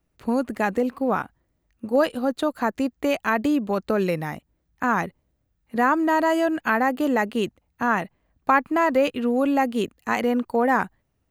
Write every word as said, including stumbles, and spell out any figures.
ᱯᱷᱟᱹᱫᱽ ᱜᱟᱫᱮᱞ ᱠᱚᱣᱟᱜ ᱜᱚᱡ ᱦᱚᱪᱚ ᱠᱷᱟᱹᱛᱤᱨ ᱛᱮ ᱟᱹᱰᱤᱭ ᱵᱚᱛᱚᱨ ᱞᱮᱱᱟᱭ ᱟᱨ ᱨᱟᱢᱱᱟᱨᱟᱭᱚᱱ ᱟᱲᱟᱜᱮ ᱞᱟᱹᱜᱤᱫ ᱟᱨ ᱯᱟᱴᱱᱟ ᱨᱮᱡ ᱨᱩᱣᱟᱹᱲ ᱞᱟᱹᱜᱤᱫ ᱟᱡᱨᱮᱱ ᱠᱚᱲᱟ